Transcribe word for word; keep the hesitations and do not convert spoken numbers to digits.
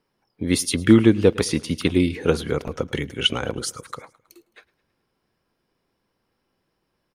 В вестибюле для посетителей развернута передвижная выставка.